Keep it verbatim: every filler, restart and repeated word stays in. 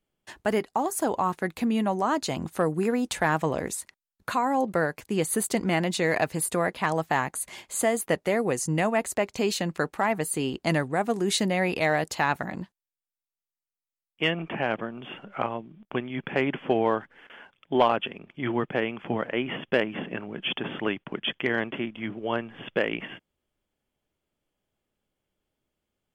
But it also offered communal lodging for weary travelers. Carl Burke, the assistant manager of Historic Halifax, says that there was no expectation for privacy in a Revolutionary-era tavern. In taverns, um, when you paid for lodging, you were paying for a space in which to sleep, which guaranteed you one space.